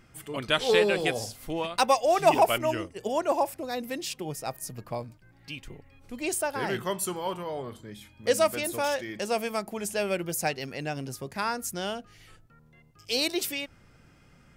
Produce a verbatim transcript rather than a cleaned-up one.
Und, und das stellt oh. euch jetzt vor. Aber ohne Hoffnung, ohne Hoffnung einen Windstoß abzubekommen. Dito. Du gehst da rein. Du kommst zum Auto auch noch nicht. Ist auf, jeden Fall, ist auf jeden Fall ein cooles Level, weil du bist halt im Inneren des Vulkans, ne? Ähnlich wie